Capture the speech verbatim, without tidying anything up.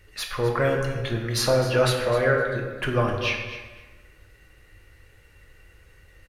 is programmed into the missile just prior to launch.